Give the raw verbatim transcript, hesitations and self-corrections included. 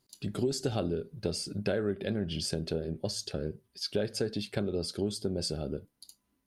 Die größte Halle, das Direct Energy Center im Ostteil, ist gleichzeitig Kanadas größte Messehalle.